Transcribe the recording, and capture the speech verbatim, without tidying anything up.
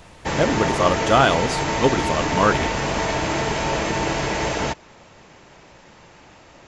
Everybody thought of Giles. Nobody thought of Marty.